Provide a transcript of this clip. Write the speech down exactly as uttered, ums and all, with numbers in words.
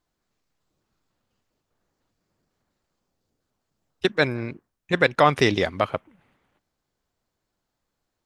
ที่เป็นที่เป็นก้อนสี่เหลี่ยมป่ะครับ